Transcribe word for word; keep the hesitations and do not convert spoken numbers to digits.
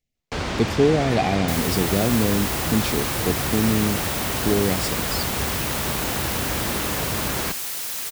The chloride ion is a well-known quencher for cleaning fluorescents.